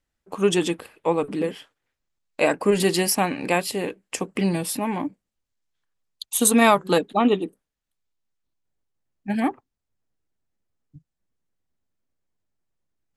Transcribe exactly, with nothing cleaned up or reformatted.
Kuru cacık olabilir. Yani kuru cacığı sen gerçi çok bilmiyorsun ama süzme yoğurtla yapılan cacık. Hı hı.